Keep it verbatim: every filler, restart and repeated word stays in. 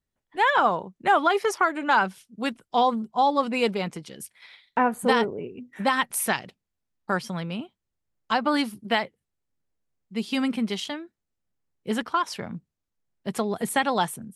No, no, life is hard enough with all, all of the advantages. Absolutely. That, that said, personally, me, I believe that the human condition is a classroom. It's a, a set of lessons.